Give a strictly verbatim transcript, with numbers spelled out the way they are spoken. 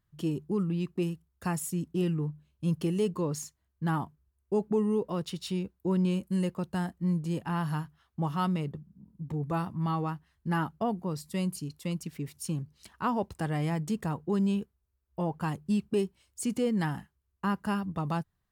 nke ụlọikpe kasị elu nke Lagos na okpuru ọchịchị onye nlekọta ndị agha Mohammed Buba Marwa na Ọgọst twentieth, twenty fifteen, ahọpụtara ya dịka onye ọka ikpe site n'aka Baba